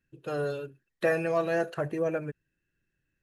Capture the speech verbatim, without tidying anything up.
ten वाला या thirty वाला